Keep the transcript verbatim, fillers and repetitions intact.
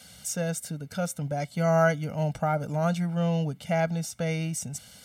Access to the custom backyard, your own private laundry room with cabinet space and